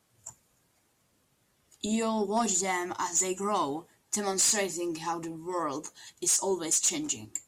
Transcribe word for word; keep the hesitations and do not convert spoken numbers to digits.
You'll watch them as they grow, demonstrating how the world is always changing.